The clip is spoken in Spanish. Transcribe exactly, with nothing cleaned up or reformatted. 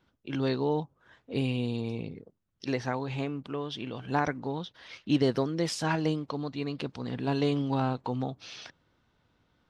y luego eh, les hago ejemplos y los largos y de dónde salen, cómo tienen que poner la lengua, cómo